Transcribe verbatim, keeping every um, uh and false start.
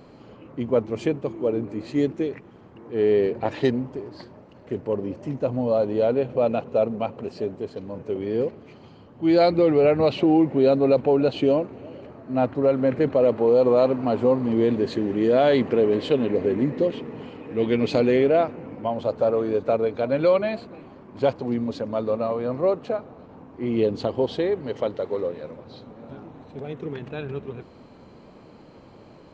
y cuatrocientos cuarenta y siete eh, agentes que por distintas modalidades van a estar más presentes en Montevideo, cuidando el verano azul, cuidando la población, naturalmente para poder dar mayor nivel de seguridad y prevención en los delitos. Lo que nos alegra, vamos a estar hoy de tarde en Canelones, ya estuvimos en Maldonado y en Rocha, y en San José me falta Colonia nomás. ¿Se va a instrumentar en otros departamentos?